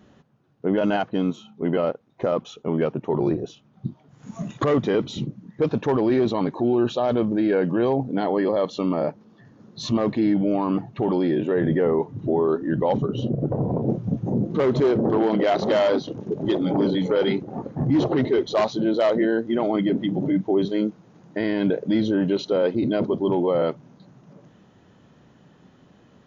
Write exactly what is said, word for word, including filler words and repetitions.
We've got napkins, we've got cups, and we've got the tortillas. Pro tips, put the tortillas on the cooler side of the uh, grill, and that way you'll have some uh, smoky, warm tortillas ready to go for your golfers. Pro tip for oil and gas guys, getting the glizzies ready. Use pre-cooked sausages out here. You don't want to give people food poisoning. And these are just uh, heating up with little uh,